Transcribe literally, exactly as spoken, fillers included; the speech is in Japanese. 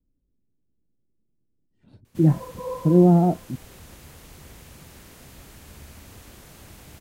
いや、それは